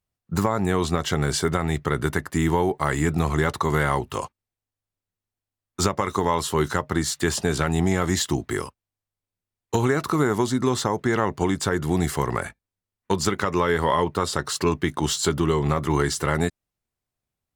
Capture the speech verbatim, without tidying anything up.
Dva neoznačené sedany pre detektívov a jedno hliadkové auto. Zaparkoval svoj Caprice tesne za nimi a vystúpil. O hliadkové vozidlo sa opieral policajt v uniforme. Od zrkadla jeho auta sa k stĺpiku s ceduľou na druhej strane